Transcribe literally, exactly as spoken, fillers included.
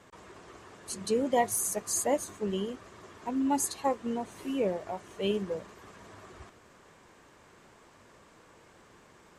To do that successfully, I must have no fear of failure.